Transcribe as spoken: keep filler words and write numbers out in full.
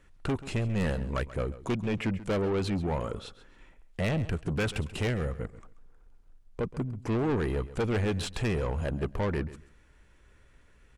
took him in like a good-natured fellow as he was, and took the best of care of him. But the glory of Featherhead's tale had departed